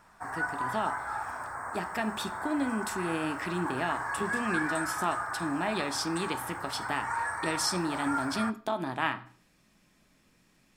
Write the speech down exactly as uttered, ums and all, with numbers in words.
그래서 약간 비꼬는 투의 글인데요. 조국 민정수석 정말 열심히 일했을 것이다. 열심히 일한 당신 떠나라.